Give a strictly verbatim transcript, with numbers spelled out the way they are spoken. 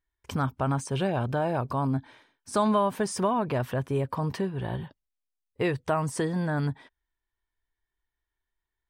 knapparnas röda ögon som var för svaga för att ge konturer. Utan synen